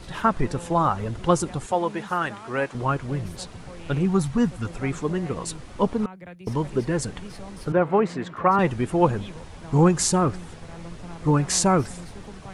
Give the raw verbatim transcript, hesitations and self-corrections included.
happy to fly and pleasant to follow behind great white wings, and he was with the three flamingos, up in the, above the desert, and their voices cried before him, "Going south, going south."